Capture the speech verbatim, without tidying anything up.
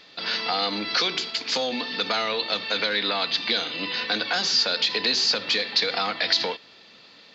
Um, could form the barrel of a very large gun, and as such, it is subject to our export.